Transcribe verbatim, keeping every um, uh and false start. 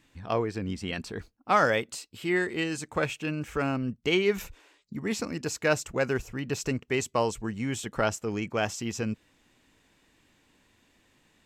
Always an easy answer. All right, here is a question from Dave. You recently discussed whether three distinct baseballs were used across the league last season.